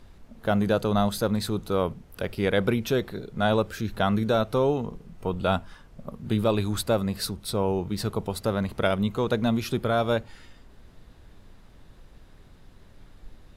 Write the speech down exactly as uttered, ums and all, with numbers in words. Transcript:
kandidátov na ústavný súd taký rebríček najlepších kandidátov podľa bývalých ústavných sudcov, vysoko postavených právnikov, tak nám vyšli práve